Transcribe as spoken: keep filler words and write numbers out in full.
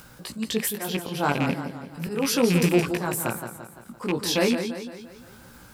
Ochotniczych Straży Pożarnych wyruszył w dwóch trasach. Krótszej